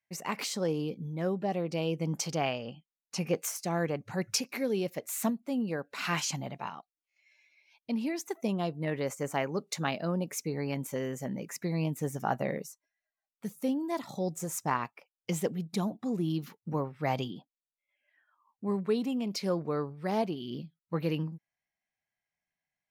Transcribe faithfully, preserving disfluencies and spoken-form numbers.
There's actually no better day than today to get started, particularly if it's something you're passionate about. And here's the thing I've noticed as I look to my own experiences and the experiences of others. The thing that holds us back is that we don't believe we're ready. We're waiting until we're ready. We're getting